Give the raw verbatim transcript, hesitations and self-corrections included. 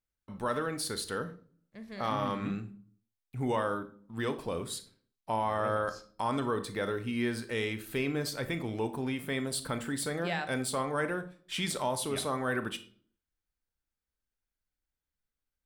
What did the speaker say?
brother and sister, mm-hmm. um, who are real close, are nice. on the road together. He is a famous, I think locally famous country singer yeah. and songwriter. She's also yeah. a songwriter, but she,